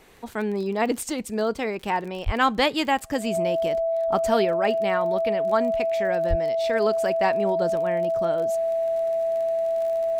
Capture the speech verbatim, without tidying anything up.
from the United States Military Academy, and I'll bet you that's because he's naked. I'll tell you right now, I'm looking at one picture of him, and it sure looks like that mule doesn't wear any clothes.